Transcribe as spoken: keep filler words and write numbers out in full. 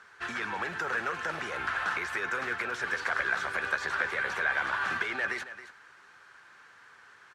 Y el momento Renault también. Este otoño que no se te escapen las ofertas especiales de la gama. Ven a Des...